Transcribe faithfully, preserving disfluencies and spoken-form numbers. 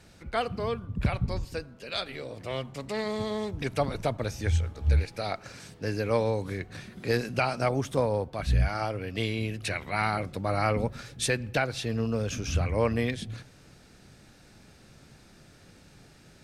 Carton, cartón centenario. Está, está precioso. El hotel está, desde luego, que, que da, da gusto pasear, venir, charlar, tomar algo, sentarse en uno de sus salones.